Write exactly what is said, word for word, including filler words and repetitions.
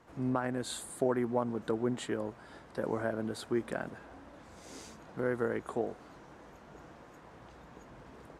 minus forty-one with the wind chill that we're having this weekend. Very, very cool.